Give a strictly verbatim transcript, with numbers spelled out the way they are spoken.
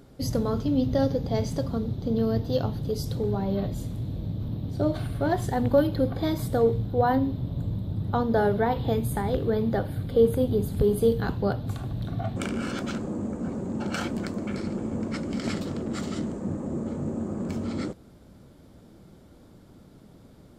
Use the multimeter to test the continuity of these two wires. So first, I'm going to test the one on the right hand side when the casing is facing upwards.